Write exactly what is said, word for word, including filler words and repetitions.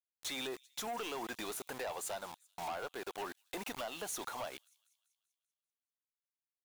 കൊച്ചിയിലെ ചൂടുള്ള ഒരു ദിവസത്തിന്റെ അവസാനം മഴ പെയ്തപ്പോൾ എനിക്ക് നല്ല സുഖമായി.